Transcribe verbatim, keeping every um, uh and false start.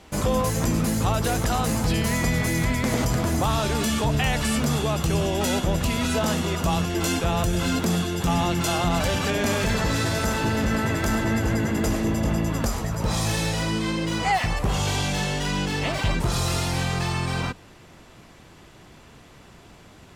肌感じマルコ X は今日も膝に爆弾抱えてる